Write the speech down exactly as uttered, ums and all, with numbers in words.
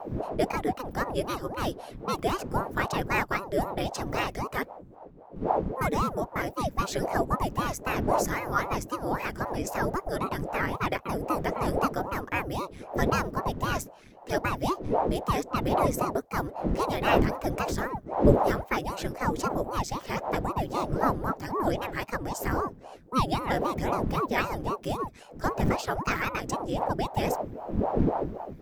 Để theo đuổi thành công như ngày hôm nay, bê tê ét cũng phải trải qua quãng đường để trồng gai thử thách. Ở đây một bản việc phát sướng hậu của bê tê ét tại buổi sáng ngõ là Steve hai không một sáu bất ngờ đã đăng tải và đặt thưởng từ tất thưởng từ cộng đồng Army phần năm của bê tê ét. Theo bài viết, bê tê ét đã bị đưa ra bất công khi nhà đài thắng thường các sóng. Một nhóm phải nhận sướng hậu trong một nhà sẽ khác tại buổi biểu diễn hôm một tháng mười năm hai không một sáu. Nguyên nhân là vì thử đầu kéo dài hơn dự kiến, không thể phát sóng cả hai màn trình diễn của bê tê ét.